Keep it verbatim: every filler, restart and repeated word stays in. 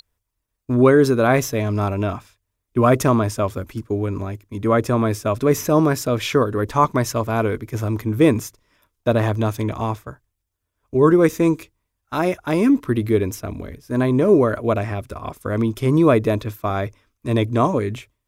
Where is it that I say I'm not enough? Do I tell myself that people wouldn't like me? Do I tell myself, do I sell myself short? Do I talk myself out of it because I'm convinced that I have nothing to offer? Or do I think I, I am pretty good in some ways and I know where what I have to offer? I mean, can you identify and acknowledge